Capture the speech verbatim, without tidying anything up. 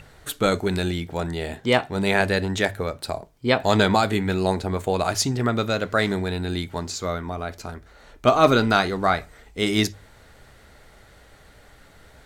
Wolfsburg win the league one year. Yeah. When they had Edin Dzeko up top. Yep. Oh no, it might have even been a long time before that. I seem to remember Werder Bremen winning the league once as well in my lifetime. But other than that, you're right. It is